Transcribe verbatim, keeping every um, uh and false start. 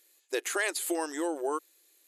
that transform your work.